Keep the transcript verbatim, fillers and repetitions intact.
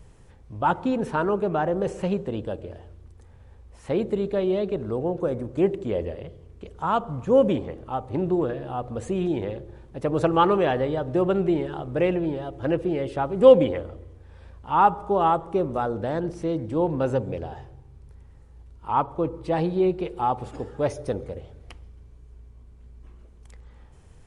बाकी इंसानों के बारे में सही तरीका क्या है? सही तरीका यह है कि लोगों को एजुकेट किया जाए कि आप जो भी हैं, आप हिंदू हैं, आप मसीही हैं, अच्छा मुसलमानों में आ जाइए, आप देवबंदी हैं, आप बरेलवी हैं, आप हनफी हैं, शाफी, जो भी हैं, आपको आपके वालिदैन से जो मज़हब मिला है आपको चाहिए कि आप उसको क्वेश्चन करें।